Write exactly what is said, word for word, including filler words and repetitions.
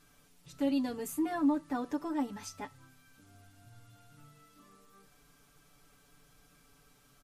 一人の娘を持った男がいました。